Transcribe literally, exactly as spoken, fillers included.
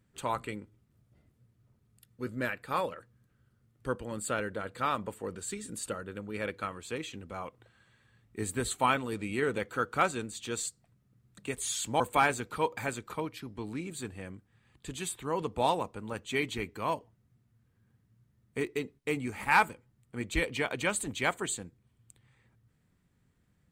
talking with Matt Collar, Purple Insider dot com, before the season started, and we had a conversation about, is this finally the year that Kirk Cousins just gets smart, or has a, co- has a coach who believes in him to just throw the ball up and let J J go? It, it, and you have him. I mean, J- J- Justin Jefferson,